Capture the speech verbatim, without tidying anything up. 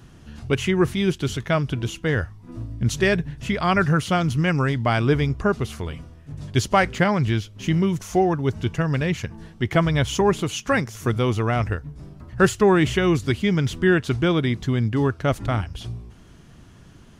But she refused to succumb to despair. Instead, she honored her son's memory by living purposefully. Despite challenges, she moved forward with determination, becoming a source of strength for those around her. Her story shows the human spirit's ability to endure tough times.